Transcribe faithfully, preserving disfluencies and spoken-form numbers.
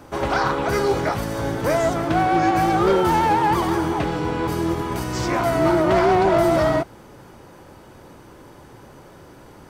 Ah, aleluia!